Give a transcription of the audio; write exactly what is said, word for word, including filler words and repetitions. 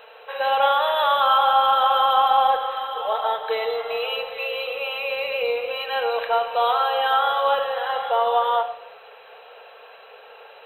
وأقلني فيه من الخطايا والهفوات